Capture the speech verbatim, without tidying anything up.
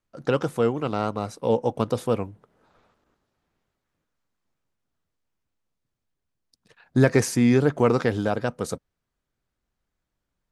Creo que fue uno nada más. ¿O, o cuántos fueron? La que sí recuerdo que es larga, pues